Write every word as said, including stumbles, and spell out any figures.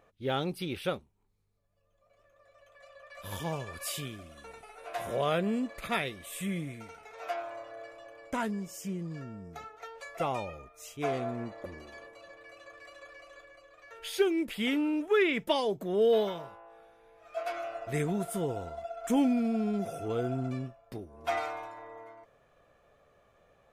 杨继盛。浩气还太虚，丹心照千古。生平未报国，留作忠魂补。